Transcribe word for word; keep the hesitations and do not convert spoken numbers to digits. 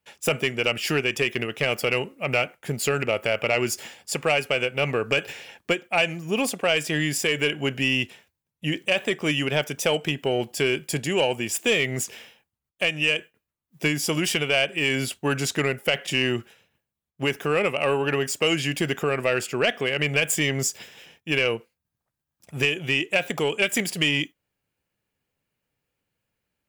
something that I'm sure they take into account. So I don't, I'm not concerned about that, but I was surprised by that number. But, but I'm a little surprised to hear you say that it would be, you ethically, you would have to tell people to, to do all these things. And yet the solution to that is we're just going to infect you with coronavirus, or we're going to expose you to the coronavirus directly. I mean, that seems, you know, the, the ethical, that seems to me